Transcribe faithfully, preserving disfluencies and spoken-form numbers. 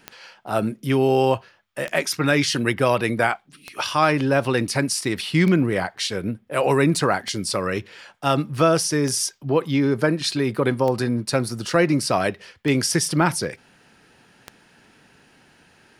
Um, your explanation regarding that high level intensity of human reaction or interaction, sorry, um, versus what you eventually got involved in in terms of the trading side being systematic.